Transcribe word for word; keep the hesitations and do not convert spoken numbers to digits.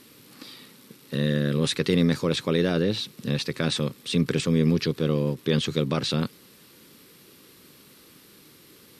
Eh, los que tienen mejores cualidades, en este caso, sin presumir mucho, pero pienso que el Barça